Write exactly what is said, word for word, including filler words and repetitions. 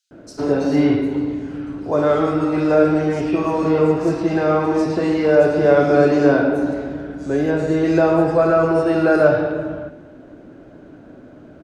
ونعوذ بالله من شرور أنفسنا ومن سيئات أعمالنا من يهده الله فلا مضل له